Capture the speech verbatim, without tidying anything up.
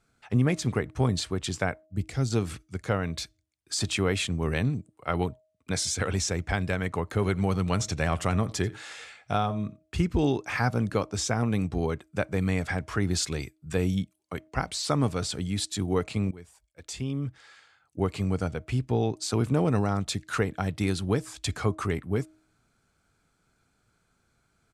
And you made some great points, which is that because of the current situation we're in, I won't necessarily say pandemic or COVID more than once today, I'll try not to, um, people haven't got the sounding board that they may have had previously. They, perhaps some of us are used to working with a team, working with other people, so we've no one around to create ideas with, to co-create with.